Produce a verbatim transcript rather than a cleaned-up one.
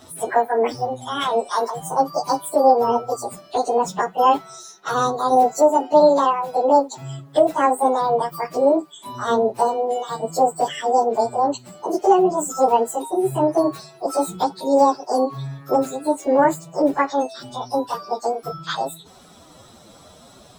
to go for Mahindra, and, and also the X C V model, which is pretty much popular, and I will choose a build around the mid two thousand fourteen, and then I will choose the high-end variant and the kilometers driven. So this is something which is peculiar in, means it is most important factor in calculating the price.